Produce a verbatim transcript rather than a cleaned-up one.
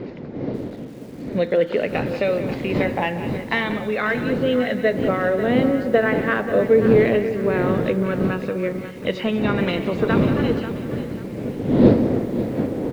Look really cute like that. So these are fun. Um, we are using the garland that I have over here as well. Ignore the mess over here. It's hanging on the mantle. So that was kind of